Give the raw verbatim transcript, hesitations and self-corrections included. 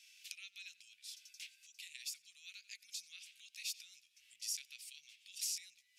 Trabalhadores. O que resta por hora é continuar protestando e, de certa forma, torcendo